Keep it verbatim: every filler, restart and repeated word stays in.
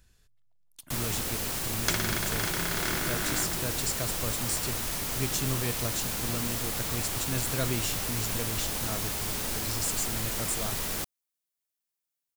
důležitý ta, česk, ta česká společnost většinově tlačí podle mě do takových spíš nezdravějších, než zdravějších návyků, takže zase se nenechat zlákat.